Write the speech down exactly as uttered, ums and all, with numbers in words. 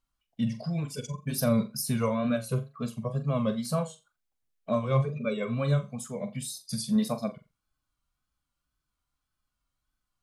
Et du coup, sachant que c'est un- c'est genre un master qui correspond parfaitement à ma licence, en vrai, en fait, bah, il y a moyen qu'on soit. En plus, c'est une licence un peu